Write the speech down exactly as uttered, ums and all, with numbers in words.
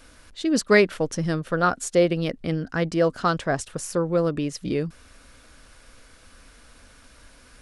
She was grateful to him for not stating it in ideal contrast with Sir Willoughby's view.